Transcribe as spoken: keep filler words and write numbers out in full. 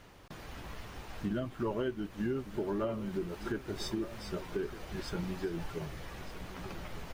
Il implorait de Dieu pour l'âme de la trépassée sa paix et sa miséricorde.